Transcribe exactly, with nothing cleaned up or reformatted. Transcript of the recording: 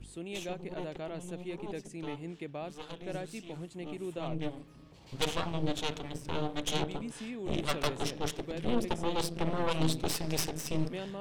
सुनिएगा कि अदाकारा सफिया की तकसीम हिंद के बाद कराची पहुंचने की रुदात। बीबीसी उर्दू सर्विस है।